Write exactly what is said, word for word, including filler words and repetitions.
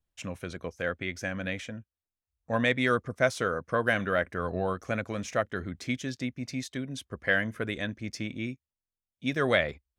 physical therapy examination. Or maybe you're a professor, a program director, or clinical instructor who teaches D P T students preparing for the N P T E. Either way,